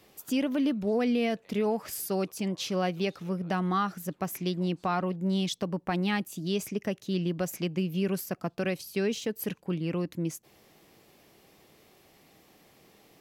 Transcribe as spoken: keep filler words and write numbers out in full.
Тестировали более трех сотен человек в их домах за последние пару дней, чтобы понять, есть ли какие-либо следы вируса, которые все еще циркулируют в местах.